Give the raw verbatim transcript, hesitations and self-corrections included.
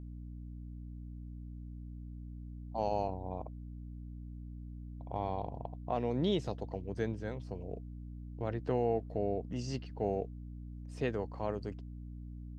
ああ、ああ、あの、ニーサとかも全然、その、割と、こう、一時期こう、制度が変わるとき